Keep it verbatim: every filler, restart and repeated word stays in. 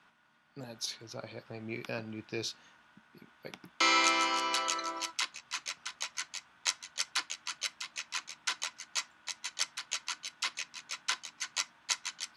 That's because I have my mute unmute this. Like,